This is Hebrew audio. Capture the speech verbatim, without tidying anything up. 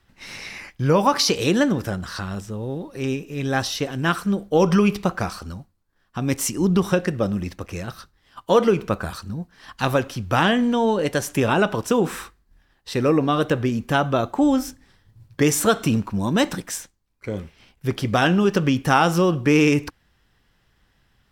לא רק שאין לנו את ההנחה הזו, אלא שאנחנו עוד לא התפכחנו, המציאות דוחקת בנו להתפכח, עוד לא התפכחנו, אבל קיבלנו את הסתירה לפרצוף, שלא לומר את הבעיטה בעכוז, בסרטים כמו המטריקס. כן. וקיבלנו את הבעיטה הזאת